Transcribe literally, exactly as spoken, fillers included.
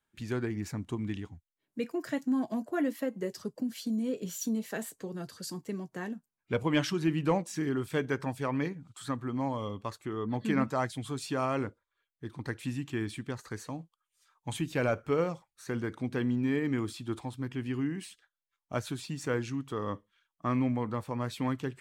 épisode avec des symptômes délirants. Mais concrètement, en quoi le fait d'être confiné est si néfaste pour notre santé mentale ? La première chose évidente, c'est le fait d'être enfermé, tout simplement euh, parce que manquer mmh. d'interaction sociale et de contact physique est super stressant. Ensuite, il y a la peur, celle d'être contaminé, mais aussi de transmettre le virus. À ceci s'ajoute euh, un nombre d'informations incalculable